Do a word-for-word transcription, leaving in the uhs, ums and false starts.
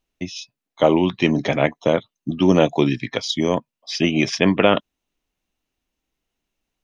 estableix que l'últim caràcter d'una codificació sigui sempre